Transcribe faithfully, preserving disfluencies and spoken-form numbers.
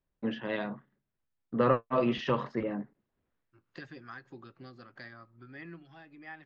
مش هيعرف. ده رأيي الشخصي يعني. متفق معاك في وجهة نظرك، ايوه، بما انه مهاجم يعني